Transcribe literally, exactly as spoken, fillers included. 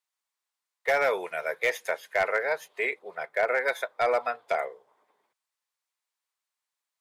Cada una d'aquestes càrregues té una càrrega elemental.